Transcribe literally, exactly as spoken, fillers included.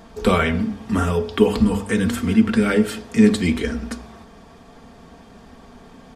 Time, maar helpt toch nog in het familiebedrijf in het weekend.